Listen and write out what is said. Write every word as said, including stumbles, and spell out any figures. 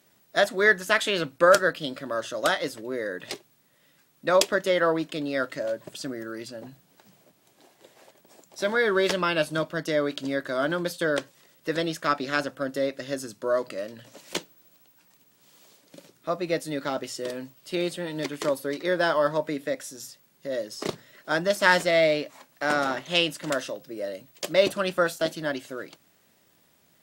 That's weird. This actually is a Burger King commercial. That is weird. No per date or week and year code for some weird reason. Some weird reason mine has no print date or week and year code. I know Mister Davini's copy has a print date, but his is broken. Hope he gets a new copy soon. Teenage Mutant Ninja Turtles three. Either that or hope he fixes his. And this has a uh, Hanes commercial at the beginning. May twenty-first, nineteen ninety-three.